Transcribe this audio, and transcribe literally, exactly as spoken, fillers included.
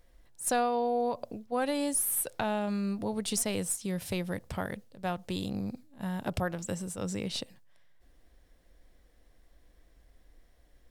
So what is, um, what would you say is your favorite part about being uh, a part of this association?